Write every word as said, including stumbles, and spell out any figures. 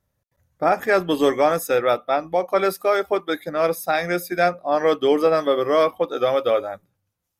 برخی از بزرگان ثروتمند با کالسکه‌های خود به کنار سنگ رسیدند، آن را دور زدند و به راه خود ادامه دادند.